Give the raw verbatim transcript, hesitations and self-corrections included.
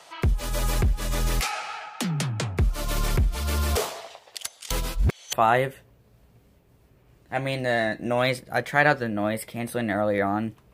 Five. I mean the noise, I tried out the noise canceling earlier on.